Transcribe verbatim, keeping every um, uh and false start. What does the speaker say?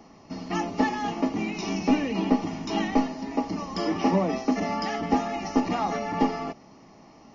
Sing. Rejoice.